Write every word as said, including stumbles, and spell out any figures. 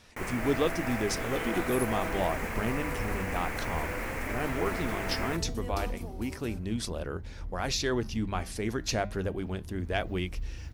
If you would love to do this, I'd love you to go to my blog, brandon cannon dot com. And I'm working on trying to provide a weekly newsletter where I share with you my favorite chapter that we went through that week,